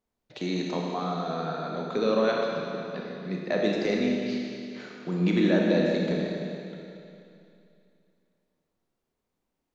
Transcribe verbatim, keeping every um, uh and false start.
أكيد. طب ما لو كده إيه رأيك نتقابل تاني ونجيب اللي قبل ألفين كمان؟